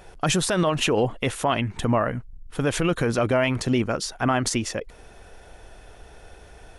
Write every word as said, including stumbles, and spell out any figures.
I shall send on shore, if fine, tomorrow, for the feluccas are going to leave us, and I am seasick.